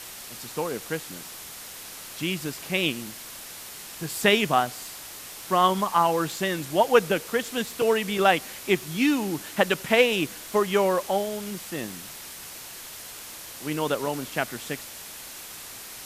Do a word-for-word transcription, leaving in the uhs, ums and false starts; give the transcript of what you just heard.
That's the story of Christmas. Jesus came to save us from our sins. What would the Christmas story be like if you had to pay for your own sins? We know that Romans chapter six